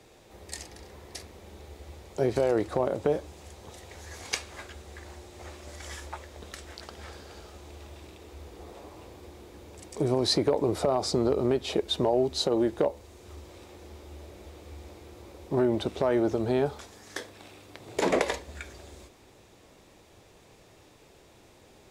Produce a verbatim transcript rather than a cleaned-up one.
They vary quite a bit. We've obviously got them fastened at the midships mould, so we've got room to play with them here.